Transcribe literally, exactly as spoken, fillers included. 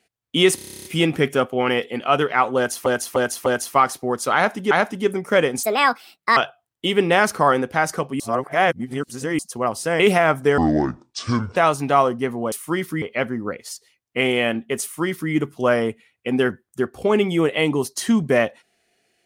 E S P N picked up on it, and other outlets, Flats, Flats, Flats, Fox Sports. So I have to give, I have to give them credit. And so now, uh, even NASCAR in the past couple years, I don't have to what I was saying. They have their like ten thousand dollars giveaway free for every race, and it's free for you to play. And they're they're pointing you at angles to bet.